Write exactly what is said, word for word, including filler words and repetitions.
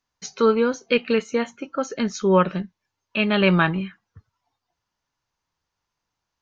Estudios eclesiásticos en su orden, en Alemania.